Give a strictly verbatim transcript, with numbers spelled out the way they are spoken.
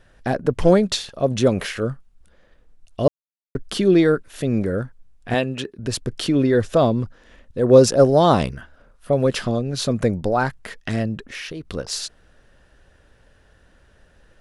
At the point of juncture, a peculiar finger and this peculiar thumb, there was a line from which hung something black and shapeless.